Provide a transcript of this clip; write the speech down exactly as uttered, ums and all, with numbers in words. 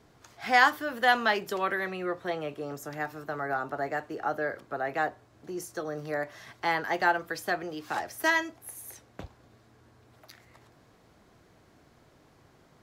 Half of them, my daughter and me were playing a game, so half of them are gone, but I got the other, but I got these still in here, and I got them for seventy-five cents.